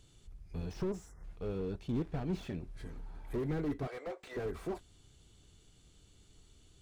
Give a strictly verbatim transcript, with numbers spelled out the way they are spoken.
euh, chose euh, qui est permise chez nous. Et même, il paraît même qu'il y a une force